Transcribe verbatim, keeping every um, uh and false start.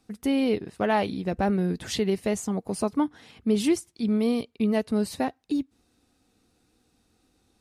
voilà, il va pas me toucher les fesses sans mon consentement, mais juste il met une atmosphère hyper